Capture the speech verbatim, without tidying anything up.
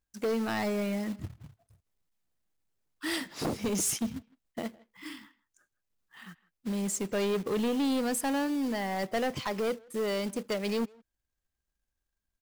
مش جاي معايا يعني. ماشي. ماشي طيب قوليلي مثلا ثلاث حاجات آه، انتي بتعمليهم